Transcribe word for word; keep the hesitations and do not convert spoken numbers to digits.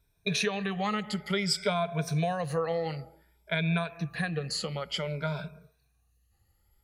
And she only wanted to please God with more of her own and not dependent so much on God.